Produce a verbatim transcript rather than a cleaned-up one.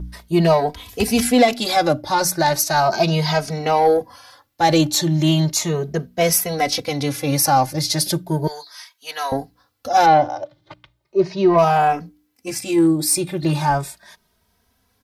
You know, if you feel like you have a past lifestyle and you have nobody to lean to, the best thing that you can do for yourself is just to Google, you know, uh, if you are, if you secretly have